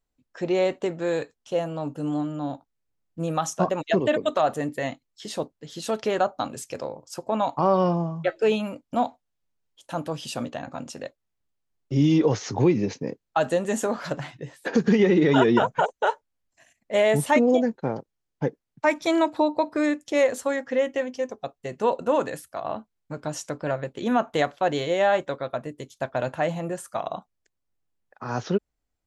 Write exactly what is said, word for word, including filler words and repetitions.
クリエイティブ系の部門のにいました。でもやってることは全然秘書、秘書系だったんですけど、そこの役員の担当秘書みたいな感じで。いい、あ、すごいですね。あ、全然すごくはないです。いやいやいやいや。えー、最近なんか、はい、最近の広告系、そういうクリエイティブ系とかってど、どうですか？昔と比べて。今ってやっぱり エーアイ とかが出てきたから大変ですか？あ、それ